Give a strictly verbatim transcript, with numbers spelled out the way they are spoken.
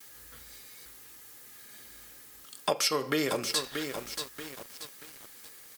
Absorberend. Absorberend.